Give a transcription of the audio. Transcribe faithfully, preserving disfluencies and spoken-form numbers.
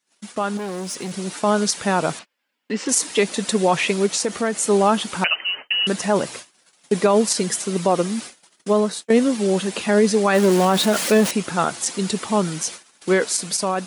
by mills into the finest powder. This is subjected to washing, which separates the lighter part metallic. The gold sinks to the bottom, while a stream of water carries away the lighter, earthy parts into ponds, where it subsides